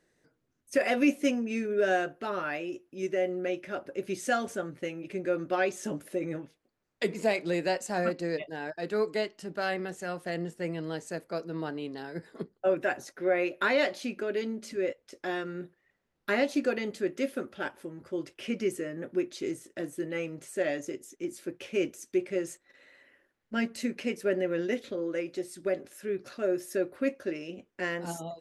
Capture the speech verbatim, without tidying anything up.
So everything you uh, buy, you then make up. If you sell something, you can go and buy something. Of... Exactly. That's how I do it now. I don't get to buy myself anything unless I've got the money now. Oh, that's great. I actually got into it. Um, I actually got into a different platform called Kidizen, which is, as the name says, it's it's for kids, because my two kids, when they were little, they just went through clothes so quickly. And oh,